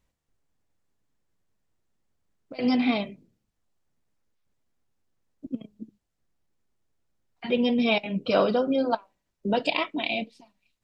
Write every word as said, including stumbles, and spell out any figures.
Bên ngân hàng. Ừ. Bên ngân hàng kiểu giống như là mấy cái app mà em xài